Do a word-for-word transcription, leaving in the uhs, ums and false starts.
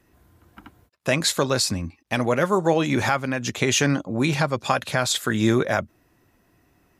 Thanks for listening. And whatever role you have in education, we have a podcast for you at